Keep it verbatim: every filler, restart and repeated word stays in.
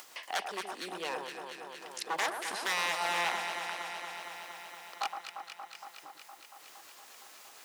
اكل تقيل يعني. بس ف